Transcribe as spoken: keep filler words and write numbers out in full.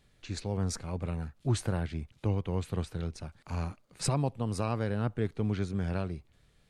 či slovenská obrana ustráži tohoto ostrostrelca. A v samotnom závere, napriek tomu, že sme hrali